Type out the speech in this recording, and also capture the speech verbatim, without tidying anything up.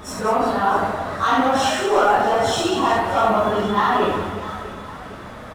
Grown up, I'm not sure that she had probably married.